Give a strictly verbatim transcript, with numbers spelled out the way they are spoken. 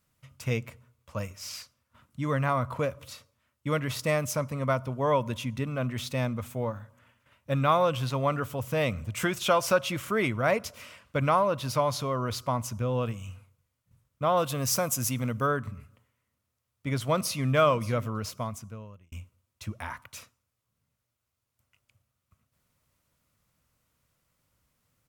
take place. You are now equipped. You understand something about the world that you didn't understand before. And knowledge is a wonderful thing. The truth shall set you free, right? But knowledge is also a responsibility. Knowledge, in a sense, is even a burden. Because once you know, you have a responsibility to act.